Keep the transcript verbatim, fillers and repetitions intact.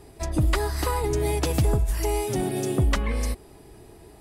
You know how to make me feel pretty.